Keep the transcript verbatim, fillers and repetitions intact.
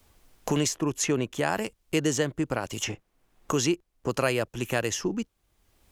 con istruzioni chiare ed esempi pratici. Così potrai applicare subito